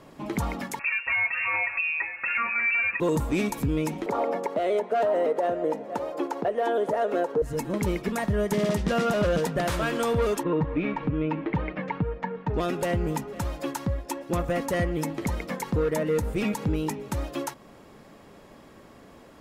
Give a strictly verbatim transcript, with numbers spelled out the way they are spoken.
Go fit me. Ẹyin kọ́ ẹ̀dá mi. Ọlọ́run ṣá máa pèsè fún mi kí má dúró dé lọ́wọ́ ọ̀tá. Wọ́n náwó go fit me. Wọ́n bẹ́ ni, wọ́n fẹ́ tẹ́ ni, kò dẹ̀ lè fit me.